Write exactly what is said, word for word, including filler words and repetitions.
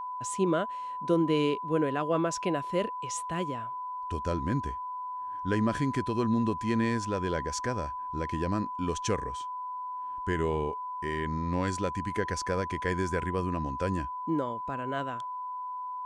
Cima, donde, bueno, el agua más que nacer estalla. Totalmente. La imagen que todo el mundo tiene es la de la cascada, la que llaman los chorros. Pero eh, no es la típica cascada que cae desde arriba de una montaña. No, para nada.